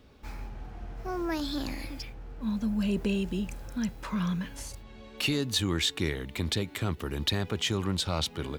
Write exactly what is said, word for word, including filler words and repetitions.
Hold my hand. All the way, baby. I promise. Kids who are scared can take comfort in Tampa Children's Hospital